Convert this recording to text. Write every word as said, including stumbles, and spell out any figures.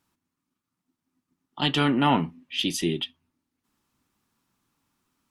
"I don't know," she said.